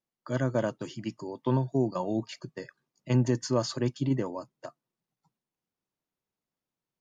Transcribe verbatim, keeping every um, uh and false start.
ガラガラと響く音のほうが大きくて、演説はそれきりで終わった。